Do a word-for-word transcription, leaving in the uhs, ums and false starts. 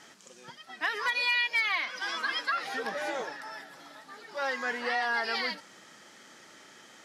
Vamos, Mariana! Vai, Mariana! Muito...